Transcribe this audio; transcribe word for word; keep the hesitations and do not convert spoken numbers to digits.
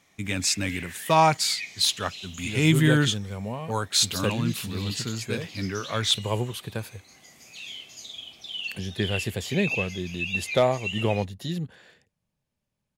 against negative thoughts, destructive behaviors, or external influences that hinder our spirit. Bravo pour ce que tu as fait. J'étais assez fasciné, quoi, des, des, des stars, du grand banditisme.